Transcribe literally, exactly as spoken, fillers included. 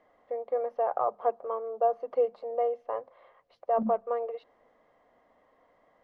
Çünkü mesela apartmanda site içindeysen işte apartman giriş